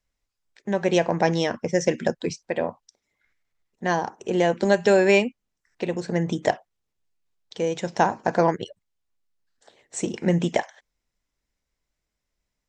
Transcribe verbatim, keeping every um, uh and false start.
No quería compañía, ese es el plot twist, pero nada, le adoptó un gatito bebé que le puso Mentita, que de hecho está acá conmigo. Sí, Mentita.